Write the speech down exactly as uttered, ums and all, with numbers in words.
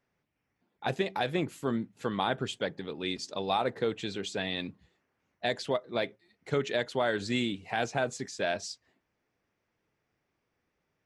I think I think from from my perspective at least, a lot of coaches are saying X, Y, like Coach X, Y, or Z has had success.